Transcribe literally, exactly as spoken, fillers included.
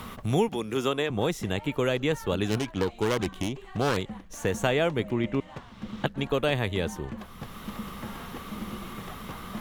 মোৰ বন্ধুজনে মই চিনাকি কৰাই দিয়া ছোৱালীজনীক লগ কৰা দেখি মই চেছায়াৰ মেকুৰীটোৰ দাঁত নিকটাই হাঁহি আছোঁ।